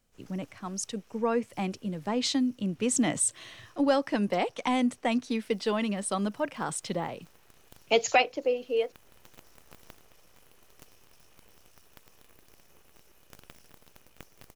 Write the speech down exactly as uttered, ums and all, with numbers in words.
when it comes to growth and innovation in business. Welcome, Beck, and thank you for joining us on the podcast today. It's great to be here.